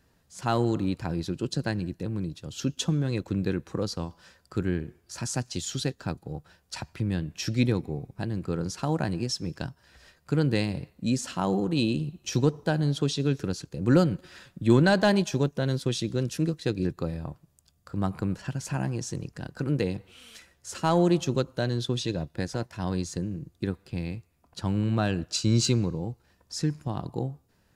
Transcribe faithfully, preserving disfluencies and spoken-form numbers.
사울이 다윗을 쫓아다니기 때문이죠. 수천 명의 군대를 풀어서 그를 샅샅이 수색하고 잡히면 죽이려고 하는 그런 사울 아니겠습니까? 그런데 이 사울이 죽었다는 소식을 들었을 때, 물론 요나단이 죽었다는 소식은 충격적일 거예요. 그만큼 사랑했으니까. 그런데 사울이 죽었다는 소식 앞에서 다윗은 이렇게 정말 진심으로 슬퍼하고